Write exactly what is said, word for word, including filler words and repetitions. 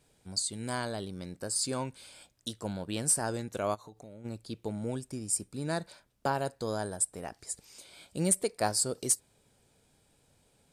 emocional, alimentación y, como bien saben, trabajo con un equipo multidisciplinar para todas las terapias. En este caso es